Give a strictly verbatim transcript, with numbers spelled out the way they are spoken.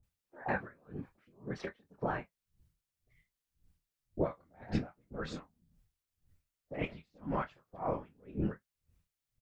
for everyone, research and supply. Welcome back to Nothing Personal. Thank you so much for following Waiting Room.